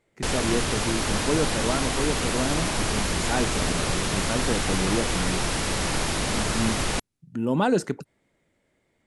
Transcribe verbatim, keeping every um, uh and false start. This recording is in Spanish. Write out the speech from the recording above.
Que está abierto, sí, con pollo peruano, pollo peruano y con su salsa, ¿no? Con salsa de pollería. Con él. Lo malo es que